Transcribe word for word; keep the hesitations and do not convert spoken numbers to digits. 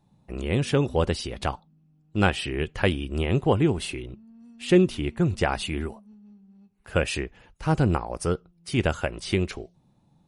年生活的写照。那时他已年过六旬，身体更加虚弱，可是他的脑子记得很清楚，